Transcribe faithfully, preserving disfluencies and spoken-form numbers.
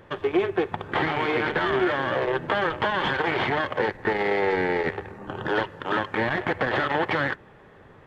Siguiente. Sí, no, no, todo, todo servicio, este, lo, lo que hay que pensar mucho es